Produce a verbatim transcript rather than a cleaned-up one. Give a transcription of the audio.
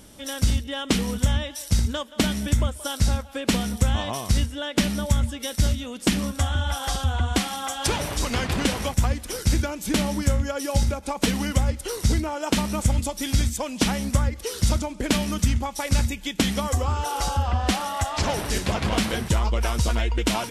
In the damn blue light, enough black fi bust and earth fi burn bright. Uh-huh. It's like them no want to get to you tonight. Tonight we have a fight. The dancing and we area, yo, that a feel we right. We not laugh at the sound so till the sun shine bright. So jumping on the jeep and find a ticket to go right. How the bad man them can't go dance tonight because